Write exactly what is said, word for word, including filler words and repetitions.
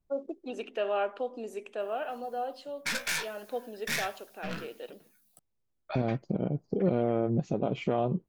Klasik müzik de var, pop müzik de var ama daha çok yani pop müzik daha çok tercih ederim. Evet, evet. Ee, mesela şu an